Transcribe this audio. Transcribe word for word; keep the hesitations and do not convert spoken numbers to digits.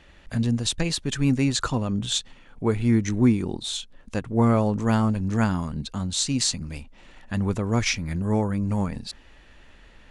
and in the space between these columns were huge wheels that whirled round and round unceasingly and with a rushing and roaring noise.